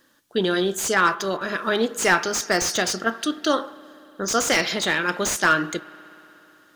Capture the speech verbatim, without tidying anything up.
Quindi ho iniziato, eh, ho iniziato spesso, cioè soprattutto, non so se cioè, è una costante,